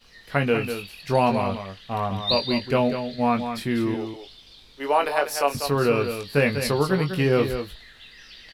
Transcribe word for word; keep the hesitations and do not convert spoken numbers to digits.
kind of drama, um, but we don't want to. We want to have some sort of thing, so we're going to give